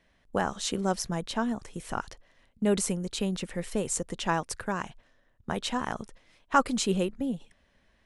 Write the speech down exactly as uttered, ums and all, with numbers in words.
Well, she loves my child, he thought, noticing the change of her face at the child's cry. My child? How can she hate me?